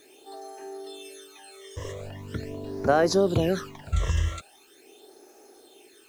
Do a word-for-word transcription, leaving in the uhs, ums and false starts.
大丈夫だよ。